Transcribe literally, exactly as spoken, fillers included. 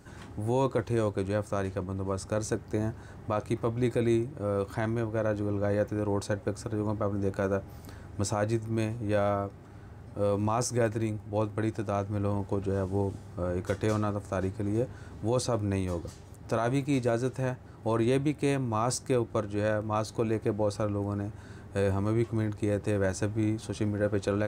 वो इकट्ठे होकर जो है इफ्तारी का बंदोबस्त कर सकते हैं। बाकी पब्लिकली खैमे वगैरह जो लगाए जाते थे रोड साइड पे, अक्सर जगहों पे आपने देखा था मसाजिद में या मास गैदरिंग, बहुत बड़ी तादाद में लोगों को जो है वो इकट्ठे होना था इफ्तारी के लिए, वो सब नहीं होगा। तरावी की इजाज़त है। और ये भी कि मास्क के ऊपर जो है, मास्क को लेके बहुत सारे लोगों ने हमें भी कमेंट किए थे, वैसे भी सोशल मीडिया पे चल रहा है